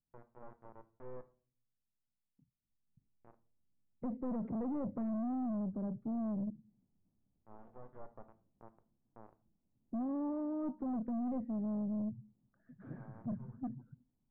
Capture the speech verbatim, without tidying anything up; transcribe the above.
Espero que lo lleve para mí y para ti. No, tú no te mereces, baby.